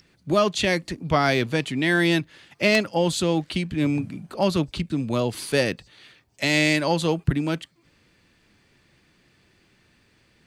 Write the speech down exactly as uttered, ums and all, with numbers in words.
well checked by a veterinarian, and also keep them also keep them well fed, and also pretty much